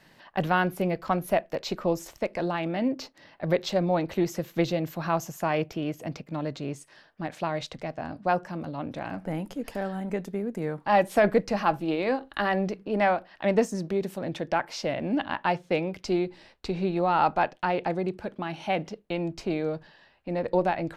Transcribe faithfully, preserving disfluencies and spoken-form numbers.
advancing a concept that she calls thick alignment, a richer, more inclusive vision for how societies and technologies might flourish together. Welcome, Alondra. Thank you, Caroline. Good to be with you. Uh, it's so good to have you. And, you know, I mean, this is a beautiful introduction, I, I think, to, to who you are, but I, I really put my head into, you know, all that